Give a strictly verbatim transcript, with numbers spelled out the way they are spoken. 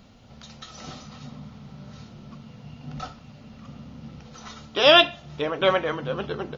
Damn it! Damn it, damn it, damn it, damn it, damn it.